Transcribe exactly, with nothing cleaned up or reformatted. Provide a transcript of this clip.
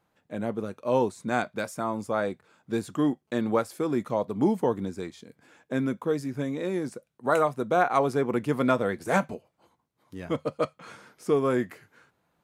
And I'd be like, oh, snap, that sounds like this group in West Philly called the Move Organization. And the crazy thing is, right off the bat, I was able to give another example. Yeah. So, like,